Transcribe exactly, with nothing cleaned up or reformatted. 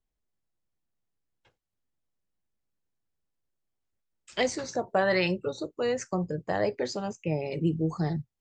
Eso está padre. Incluso puedes contratar, hay personas que dibujan.